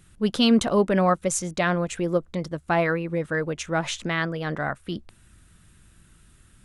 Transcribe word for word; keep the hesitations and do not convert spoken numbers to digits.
We came to open orifices down which we looked into the fiery river which rushed madly under our feet.